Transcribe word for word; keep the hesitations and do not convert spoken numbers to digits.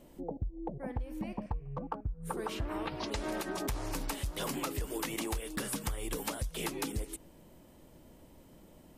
Prolific, fresh out. Tamma vya mubiri weka smile make minute.